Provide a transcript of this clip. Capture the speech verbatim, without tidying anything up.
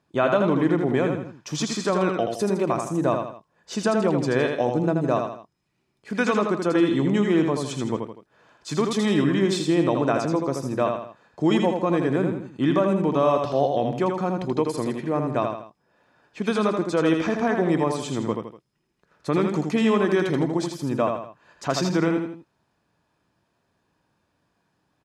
야당 논리를 보면 주식시장을 없애는 게 맞습니다. 시장 경제에 어긋납니다. 휴대전화 끝자리 육육일 번 쓰시는 분. 지도층의 윤리의식이 너무 낮은 것 같습니다. 고위 법관에게는 일반인보다 더 엄격한 도덕성이 필요합니다. 휴대전화 끝자리 팔팔공이 번 쓰시는 분. 저는 국회의원에게 되묻고 싶습니다. 자신들은